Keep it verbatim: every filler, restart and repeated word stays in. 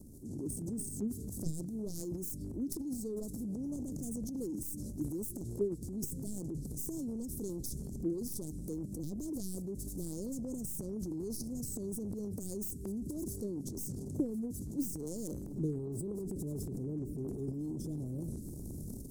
Grosso do Sul, Fábio Aires utilizou a tribuna da Casa de Leis e destacou que o Estado saiu na frente, pois já tem trabalhado na elaboração de legislações ambientais importantes, como o Z E. Bem, o isolamento ecológico econômico, ele já é